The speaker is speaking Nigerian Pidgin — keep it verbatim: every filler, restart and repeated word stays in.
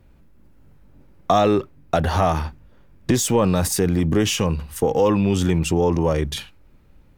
Al-Adha. This one na celebration for all Muslims worldwide.